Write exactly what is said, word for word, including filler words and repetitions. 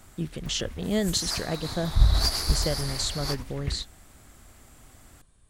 You can shut me in, Sister Agatha, he said in a smothered voice.